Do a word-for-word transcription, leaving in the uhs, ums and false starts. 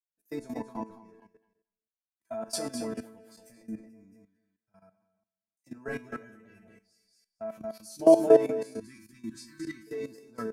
things are more complicated. Uh, certainly more difficult in, in, uh, in regular everyday basis. Uh, from small things to big things, everyday things that are